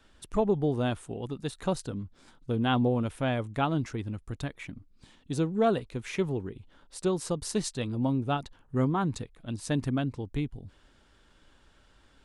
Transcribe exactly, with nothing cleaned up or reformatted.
It's probable, therefore, that this custom, though now more an affair of gallantry than of protection, is a relic of chivalry still subsisting among that romantic and sentimental people.